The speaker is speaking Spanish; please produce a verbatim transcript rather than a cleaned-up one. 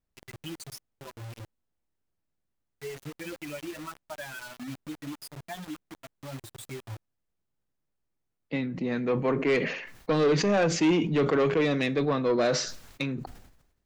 pienso hacerlo bien. Eh, yo creo que lo haría más para mi gente más cercana, más que para toda la sociedad. Entiendo, porque cuando dices así, yo creo que obviamente cuando vas en